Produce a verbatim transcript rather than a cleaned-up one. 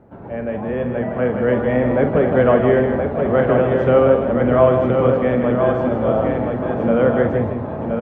And they did, and they played a great game. They played great all year. The record doesn't show it. I mean, they're always in a close game like this. You know, they're a great team.